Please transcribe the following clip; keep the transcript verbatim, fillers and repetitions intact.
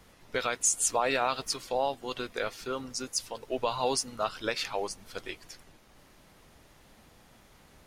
Bereits zwei Jahre zuvor wurde der Firmensitz von Oberhausen nach Lechhausen verlegt.